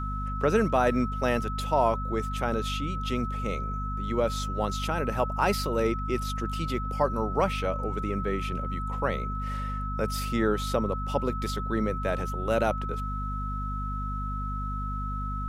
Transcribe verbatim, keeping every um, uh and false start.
President Biden plans a talk with China's Xi Jinping. The U S wants China to help isolate its strategic partner Russia over the invasion of Ukraine. Let's hear some of the public disagreement that has led up to this.